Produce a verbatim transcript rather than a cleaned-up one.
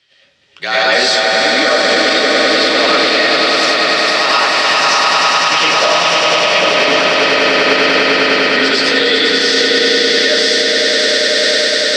Guys, we are going to this podcast. Kick off. Here's today's